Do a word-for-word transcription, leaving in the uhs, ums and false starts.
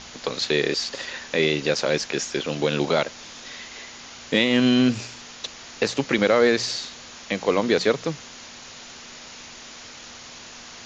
Entonces eh, ya sabes que este es un buen lugar. Eh, es tu primera vez en Colombia, ¿cierto?